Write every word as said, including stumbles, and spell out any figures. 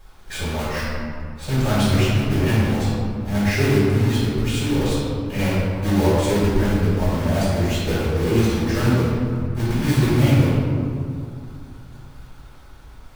so much. Sometimes there's individuals, and I'm sure the police would pursue us, and we are so dependent upon the masters that have raised and trained them, we could easily name them.